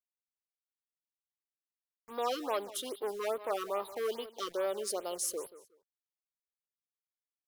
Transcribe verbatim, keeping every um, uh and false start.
মই মন্ত্ৰী ওঙৰ পৰামৰ্শৱলীক আদৰণি জনাইছো।